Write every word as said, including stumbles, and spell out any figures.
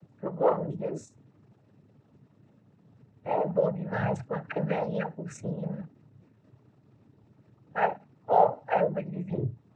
propósitos. Era bom demais com a canelinha por cima. Mas, ó, era o bem viver.